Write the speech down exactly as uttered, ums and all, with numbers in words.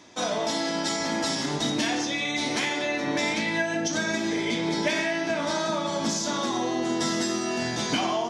As he handed me a drink, he began the whole song. And all